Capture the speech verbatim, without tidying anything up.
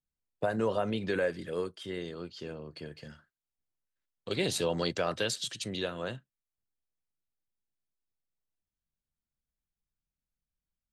Panoramique de la ville. Ok, ok, ok, ok. Ok, c'est vraiment hyper intéressant ce que tu me dis là, ouais.